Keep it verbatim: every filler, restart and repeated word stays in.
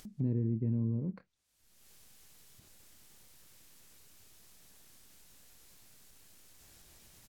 Nereli genel olarak?